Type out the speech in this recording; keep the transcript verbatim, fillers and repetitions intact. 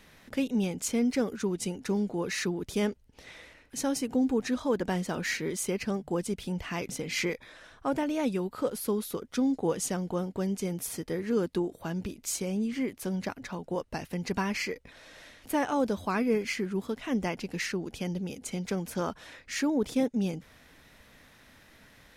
可以免签证入境中国十五天。消息公布之后的半小时，携程国际平台显示，澳大利亚游客搜索中国相关关键词的热度环比前一日增长超过 百分之八十。 在澳的华人是如何看待这个十五天的免签政策？十五天免